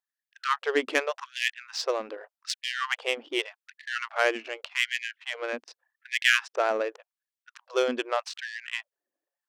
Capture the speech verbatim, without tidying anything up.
The doctor rekindled the light in the cylinder. The spiral became heated. The current of hydrogen came in in a few minutes, and the gas dilated, but the balloon did not stir an inch.